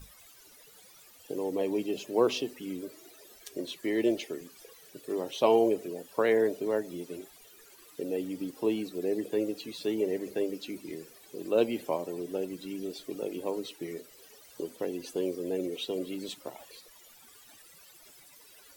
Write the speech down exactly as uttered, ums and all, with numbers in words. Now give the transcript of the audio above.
And Lord, may we just worship you in spirit and truth, and through our song and through our prayer and through our giving. And may you be pleased with everything that you see and everything that you hear. We love you, Father. We love you, Jesus. We love you, Holy Spirit. We pray these things in the name of your Son, Jesus Christ.